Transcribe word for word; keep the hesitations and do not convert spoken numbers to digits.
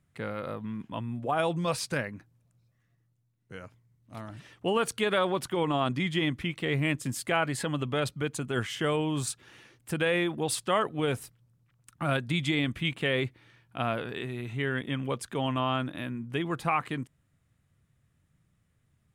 uh, um, a wild Mustang. Yeah. All right. Well, let's get uh, what's going on. D J and P K Hansen, Scotty, some of the best bits of their shows today. We'll start with uh, D J and P K uh, here in what's going on, and they were talking